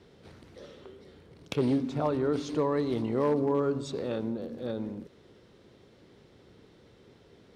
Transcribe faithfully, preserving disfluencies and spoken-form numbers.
Can you tell your story in your words and and